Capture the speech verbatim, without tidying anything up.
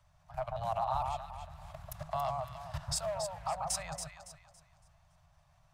having a lot of options. Um, so I would say it's